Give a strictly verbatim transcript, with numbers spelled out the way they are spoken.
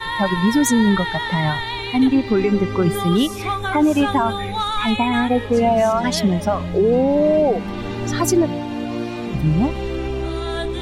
덕 미소 짓는 것 같아요. 한디 볼륨 듣고 있으니 하늘이 더 달달해 보여요 하시면서 오 사진을 거든요.